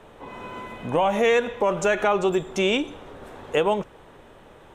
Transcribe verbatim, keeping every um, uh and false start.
গ্রহের পর্যায়কাল যদি টি এবং